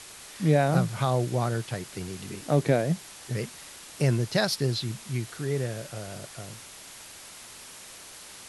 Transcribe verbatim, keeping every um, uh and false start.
yeah. of how watertight they need to be. Okay. Right? And the test is you, you create a, a, a